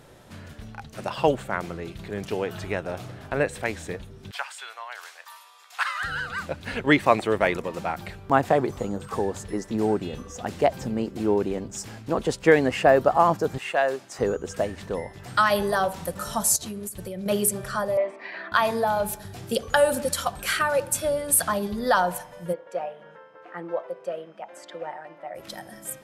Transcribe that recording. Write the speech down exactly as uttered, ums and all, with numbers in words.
the whole family can enjoy it together. And let's face it, Justin and I are in it. Refunds are available at the back. My favourite thing, of course, is the audience. I get to meet the audience, not just during the show, but after the show too, at the stage door. I love the costumes with the amazing colours. I love the over-the-top characters. I love the Dame and what the Dame gets to wear. I'm very jealous.